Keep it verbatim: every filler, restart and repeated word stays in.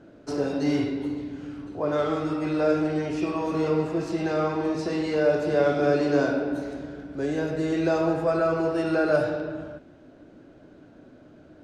ونعوذ بالله من شرور أنفسنا ومن سيئات أعمالنا من يهده الله فلا مضل له